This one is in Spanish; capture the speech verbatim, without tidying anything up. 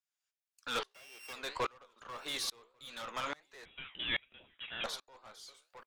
Los tallos son de color rojizo y normalmente las hojas por